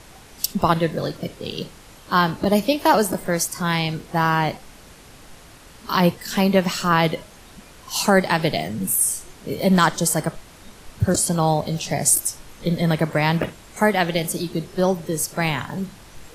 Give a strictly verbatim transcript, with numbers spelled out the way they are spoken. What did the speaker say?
bonded really quickly. Um, but I think that was the first time that I kind of had hard evidence, and not just like a personal interest in, in like a brand, but hard evidence that you could build this brand